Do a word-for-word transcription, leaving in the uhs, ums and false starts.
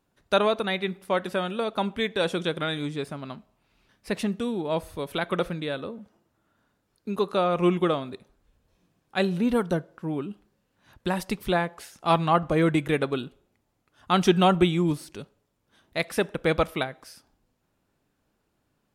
తర్వాత nineteen forty సెవెన్లో complete Ashok చక్రాన్ని యూజ్ చేసాం మనం. Section two of flag code of ఇండియాలో ఇంకొక రూల్ కూడా ఉంది. I read out that rule. Plastic flags are not biodegradable and should not be used except paper flags.